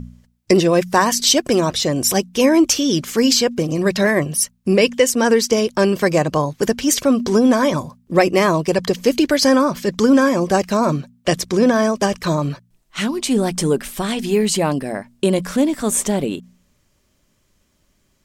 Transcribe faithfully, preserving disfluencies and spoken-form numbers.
Enjoy fast shipping options like guaranteed free shipping and returns. Make this Mother's Day unforgettable with a piece from Blue Nile. Right now, get up to fifty percent off at Blue Nile dot com. That's Blue Nile dot com. How would you like to look five years younger? In a clinical study,